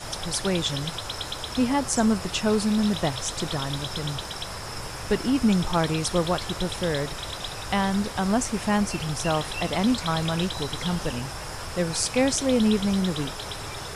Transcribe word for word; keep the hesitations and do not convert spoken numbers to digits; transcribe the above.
persuasion, he had some of the chosen and the best to dine with him. But evening parties were what he preferred, and, unless he fancied himself at any time unequal to company, there was scarcely an evening in the week